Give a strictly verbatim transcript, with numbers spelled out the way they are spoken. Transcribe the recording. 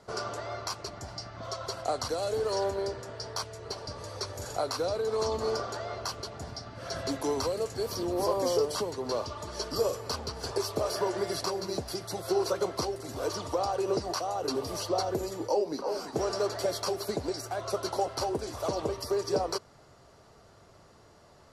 I got it on me. I got it on me. You gon' run up if you want. What is you talking about? Look, it's possible niggas know me. Keep two fours like I'm Kobe. As you riding or you hiding. If you sliding and you owe me. Run up, catch cold feet. Niggas act up, they call police. I don't make friends, y'all.